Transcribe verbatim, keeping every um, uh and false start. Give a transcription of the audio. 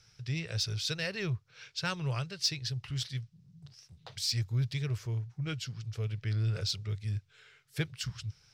Det, altså, sådan er det jo. Så har man nogle andre ting, som pludselig siger, gud, det kan du få hundrede tusind for det billede, altså som du har givet fem tusind.